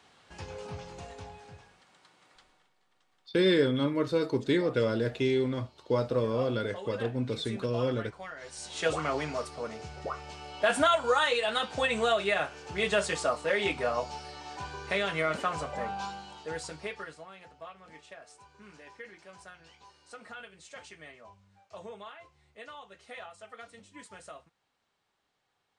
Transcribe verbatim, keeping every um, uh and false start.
Sí, un almuerzo ejecutivo te vale aquí unos cuatro dólares, Oh, look at cuatro that. punto You can see in the cinco bottom right dólares. corner, it shows where my Wiimote's pointing. That's not right! I'm not pointing low, yeah. Readjust yourself. There you go. Hang on here, I found something. There are some papers lying at the bottom of your chest. Hmm, they appear to become some, some kind of instruction manual. Oh, who am I? In all the chaos, I forgot to introduce myself.